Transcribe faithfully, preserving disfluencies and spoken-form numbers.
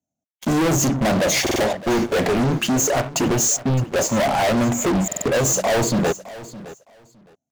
Hier sieht man das Stoffbild der Greenpeace-Aktivisten, das nur einen Fünftel des Außenbildes